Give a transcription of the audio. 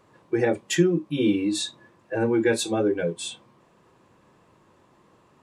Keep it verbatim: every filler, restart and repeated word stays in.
we have two E's, and then we've got some other notes.